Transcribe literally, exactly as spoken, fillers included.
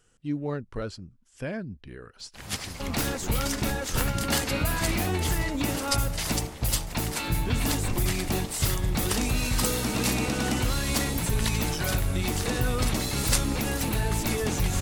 You weren't present then, dearest. Fast run, fast run like lions in your heart. There's this way that's unbelievably annoying till you drop these hills. Something that scares you